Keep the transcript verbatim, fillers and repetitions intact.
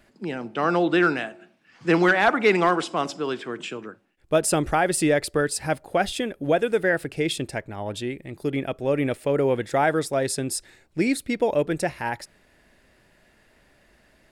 you know, darn old internet, then we're abrogating our responsibility to our children. But some privacy experts have questioned whether the verification technology, including uploading a photo of a driver's license, leaves people open to hacks.